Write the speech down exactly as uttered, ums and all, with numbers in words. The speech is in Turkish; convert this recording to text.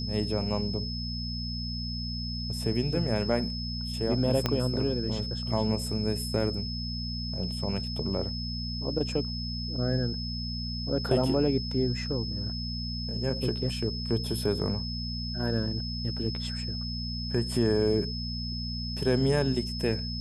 Heyecanlandım. Sevindim yani, ben şey Bir merak yapmasını uyandırıyordu isterdim. Evet, Beşiktaş maçları. kalmasını da isterdim. Yani sonraki turlara. O da çok aynen. O da Peki karambole gitti diye bir şey oldu ya. yapacak bir Peki. şey yok. Kötü sezonu. Aynen aynen. Yapacak hiçbir şey yok. Peki Premier Lig'de